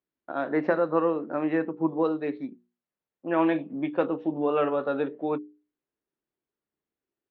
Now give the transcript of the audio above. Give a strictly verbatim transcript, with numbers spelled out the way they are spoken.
আর এছাড়া ধরো আমি যেহেতু ফুটবল দেখি, মানে অনেক বিখ্যাত ফুটবলার বা তাদের কোচ